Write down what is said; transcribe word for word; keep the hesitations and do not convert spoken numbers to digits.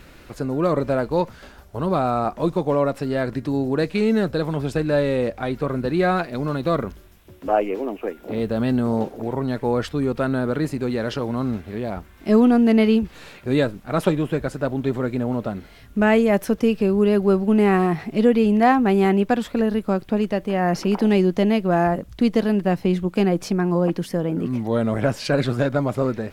hartzen dugula horretarako. Bueno, ba, oiko kolaboratzaileak ditu gurekin, telefonoz estaile Aitor Renteria, egunon Aitor? Bai, egunon zuei. Eta hemen Urruñako estudiotan berriz, Idoia, eraso, egunon, Idoia? Egunon deneri. Idoia, arazoa dituzu gazeta puntu inforekin egunotan? Bai, atzotik gure webgunea erori egin da, baina Ipar Euskal Herriko aktualitatea segitu nahi dutenek, ba, Twitterren eta Facebooken aitzimango gaituzte oraindik. Bueno, beraz, sare sozialetan bazaudete.